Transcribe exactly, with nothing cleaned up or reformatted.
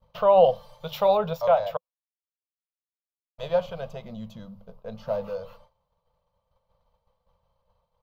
Troll. The troller just okay. got trolled. Maybe I shouldn't have taken YouTube and tried to...